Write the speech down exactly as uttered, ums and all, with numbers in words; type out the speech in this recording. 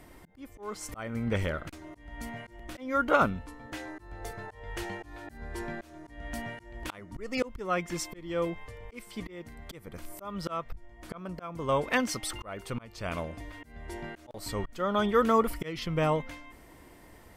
before styling the hair. And you're done! I really hope you liked this video. If you did, give it a thumbs up, comment down below and subscribe to my channel. Also turn on your notification bell